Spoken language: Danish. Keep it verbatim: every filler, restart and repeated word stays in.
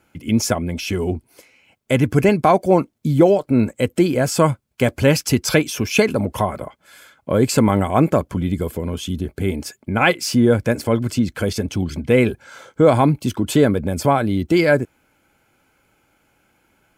et indsamlingsshow. Er det på den baggrund i orden, at D R så gav plads til tre socialdemokrater, og ikke så mange andre politikere, for nu at sige det pænt? Nej, siger Dansk Folkepartis Kristian Thulesen Dahl. Hør ham diskutere med den ansvarlige D R.